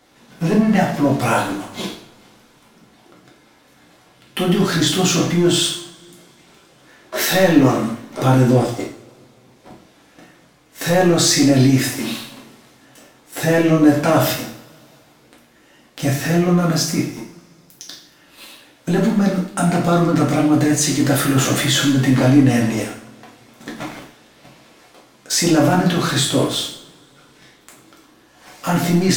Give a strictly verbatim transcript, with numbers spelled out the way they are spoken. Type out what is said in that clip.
Δεν είναι απλό πράγμα. Τότε ο Χριστός, ο οποίος θέλον παρεδόθη, θέλον συνελήφθη, θέλον ετάφη και θέλον αναστήθη. Βλέπουμε, αν τα πάρουμε τα πράγματα έτσι και τα φιλοσοφήσουμε με την καλή έννοια, συλλαμβάνεται ο Χριστός. Αν θυμίσετε